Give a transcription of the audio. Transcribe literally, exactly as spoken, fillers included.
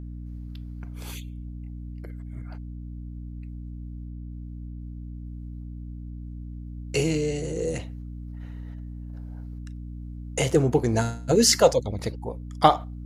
ええ。え、でも僕ナウシカとかも結構あ